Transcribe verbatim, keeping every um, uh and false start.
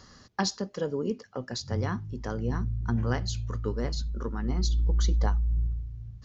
Ha estat traduït al castellà, italià, anglès, portuguès, romanès, occità.